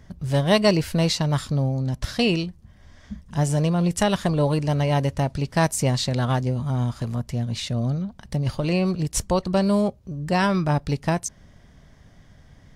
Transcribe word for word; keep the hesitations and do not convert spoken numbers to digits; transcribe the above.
ורגע לפני שאנחנו נתחיל, אז אני ממליצה לכם להוריד לנייד את האפליקציה של הרדיו החברתי הראשון. אתם יכולים לצפות בנו גם באפליקציה.